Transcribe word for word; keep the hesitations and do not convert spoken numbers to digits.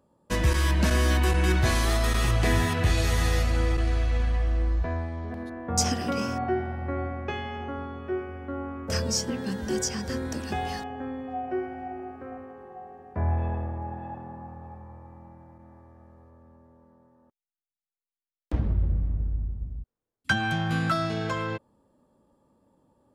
차라리 당신을 만나지 않았더라면.